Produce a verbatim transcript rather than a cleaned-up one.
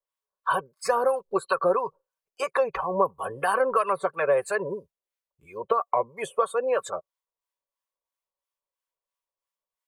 हजारौं पुस्तकहरू एकै ठाउँमा भण्डारण गर्न सक्ने रहेछ नि। यो त अविश्वसनीय छ।